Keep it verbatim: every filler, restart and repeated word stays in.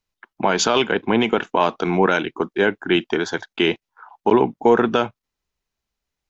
Ma ei salga, et mõnikord vaatan murelikult ja kriitiliseltki olukorda.